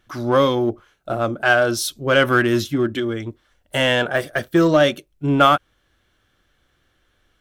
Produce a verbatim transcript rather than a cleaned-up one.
grow um, as whatever it is you're doing. And I, I feel like not